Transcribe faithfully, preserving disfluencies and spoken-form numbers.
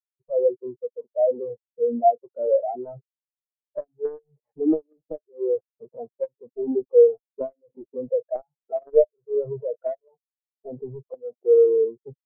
se ha vuelto insoportable en la época de verano. También no me gusta que el transporte público sea ineficiente acá. La mayoría de personas usa carro, entonces como que